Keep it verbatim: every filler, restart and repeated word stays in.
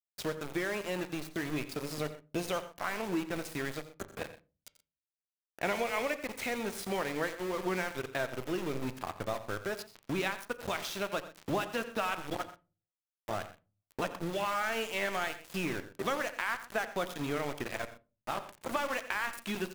So we're at the very end of these three weeks. So this is our this is our final week on a series of purpose. And I want I want to contend this morning, right? We're inevitably, when we talk about purpose, we ask the question of like, what does God want? Why? Like, why am I here? If I were to ask that question, you don't want you to answer. But if I were to ask you this